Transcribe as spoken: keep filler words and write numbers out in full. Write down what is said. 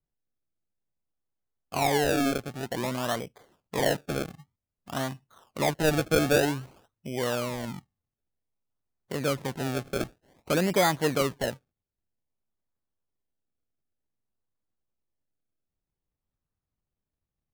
ايوه كتبت، الله ينور عليك. ولعبت اه ولعبت برضه فول جايز و فول جايز كانت. كلمني كده عن فول جايز طيب.